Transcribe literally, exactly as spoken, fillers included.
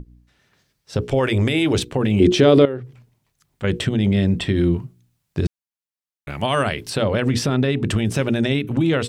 Supporting me, we're supporting each other by tuning in to this program. All right, so every Sunday between seven and eight, we are